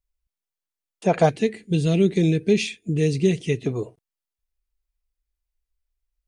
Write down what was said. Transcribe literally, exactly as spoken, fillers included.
Teqetek bi zarokên li pişt dezgeh ketibû.